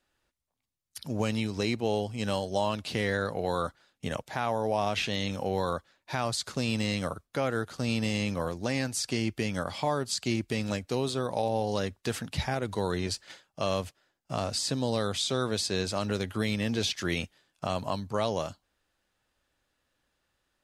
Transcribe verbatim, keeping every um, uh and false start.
when you label, you know, lawn care or, you know, power washing or house cleaning or gutter cleaning or landscaping or hardscaping, like those are all like different categories of uh, similar services under the green industry um, umbrella.